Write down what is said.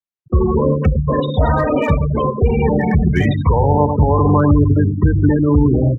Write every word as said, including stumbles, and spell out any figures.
Військова форма є дисциплінує.